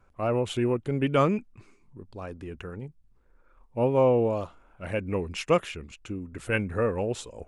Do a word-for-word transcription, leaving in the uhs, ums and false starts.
"I will see what can be done," replied the attorney, "although uh, I had no instructions to defend her also."